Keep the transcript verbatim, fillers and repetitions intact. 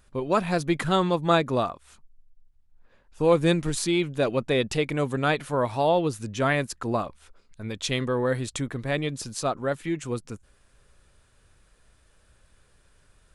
But what has become of my glove?" Thor then perceived that what they had taken overnight for a hall was the giant's glove, and the chamber where his two companions had sought refuge was the